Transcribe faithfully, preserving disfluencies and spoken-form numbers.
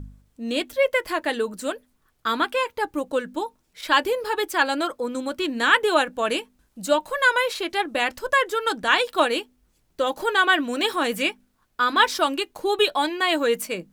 নেতৃত্বে থাকা লোকজন আমাকে একটা প্রকল্প স্বাধীনভাবে চালানোর অনুমতি না দেওয়ার পরে যখন আমায় সেটার ব্যর্থতার জন্য দায়ী করে, তখন আমার মনে হয় যে আমার সঙ্গে খুবই অন্যায় হয়েছে।